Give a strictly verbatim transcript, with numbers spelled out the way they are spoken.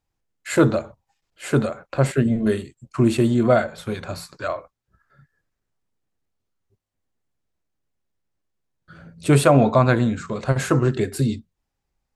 是的，是的，他是因为出了一些意外，所以他死掉了。就像我刚才跟你说，他是不是给自己